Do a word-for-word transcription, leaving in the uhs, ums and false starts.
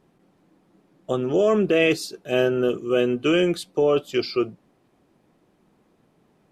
On warm days and when doing sports you should